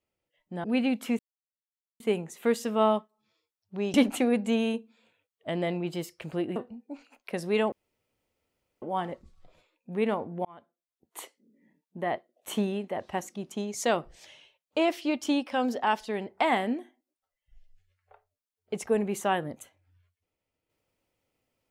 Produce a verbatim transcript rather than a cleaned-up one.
Now, we do two things. First of all, we get to a D, and then we just completely, because we don't want it. We don't want that T, that pesky T. So if your T comes after an N, it's going to be silent.